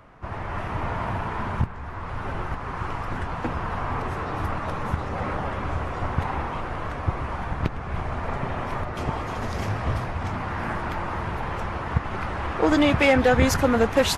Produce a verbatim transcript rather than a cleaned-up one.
All the new B M Ws come with a push